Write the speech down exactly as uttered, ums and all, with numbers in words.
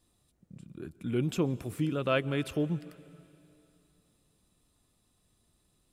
løntunge profiler, der er ikke med i truppen.